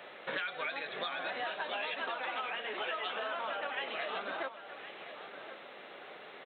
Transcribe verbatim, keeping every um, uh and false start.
تعبوا علي يا جماعة.